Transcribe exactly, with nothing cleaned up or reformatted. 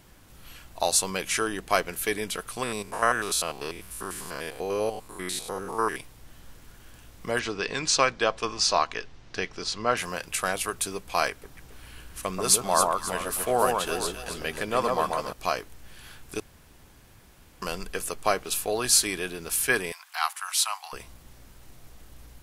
Also, make sure your pipe and fittings are clean prior to assembly, free from any oil, grease, or debris. Measure the inside depth of the socket. Take this measurement and transfer it to the pipe. From this mark, measure four inches and make another mark on the pipe. This will determine if the pipe is fully seated in the fitting after assembly.